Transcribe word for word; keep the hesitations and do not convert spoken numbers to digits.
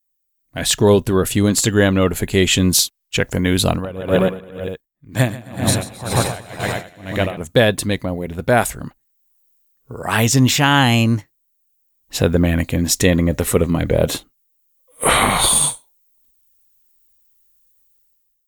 I scrolled through a few Instagram notifications, checked the news on Reddit, Reddit, Reddit. Then I was like, heart attack when I got out of bed to make my way to the bathroom. "Rise and shine," said the mannequin standing at the foot of my bed.